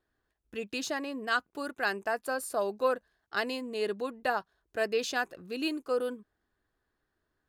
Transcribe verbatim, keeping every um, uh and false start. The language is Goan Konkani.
ब्रिटीशांनी नागपूर प्रांताचो सौगोर आनी नेर्बुड्डा प्रदेशांत विलीन करून